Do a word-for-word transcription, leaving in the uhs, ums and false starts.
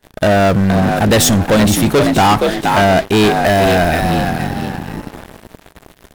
um, adesso è un po' in difficoltà uh, e uh,